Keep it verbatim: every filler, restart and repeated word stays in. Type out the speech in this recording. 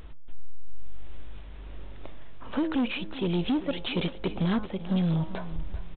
Выключить телевизор через пятнадцать минут.